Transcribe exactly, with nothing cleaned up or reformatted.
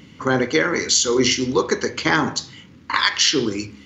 democratic areas. So as you look at the count, actually,